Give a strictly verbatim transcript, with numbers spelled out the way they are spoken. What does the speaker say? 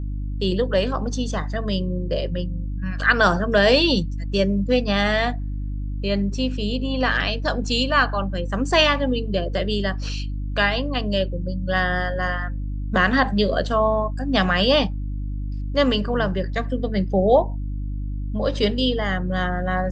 thì lúc đấy họ mới chi trả cho mình để mình ăn ở trong đấy, trả tiền thuê nhà, tiền chi phí đi lại, thậm chí là còn phải sắm xe cho mình, để tại vì là cái ngành nghề của mình là là bán hạt nhựa cho các nhà máy ấy, nên mình không làm việc trong trung tâm thành phố, mỗi chuyến đi làm là là